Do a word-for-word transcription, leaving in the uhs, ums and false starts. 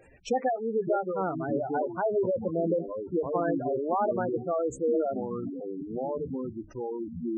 check out Weezer dot com. I, I highly recommend it. You'll find a lot of my guitars there. A lot of my guitars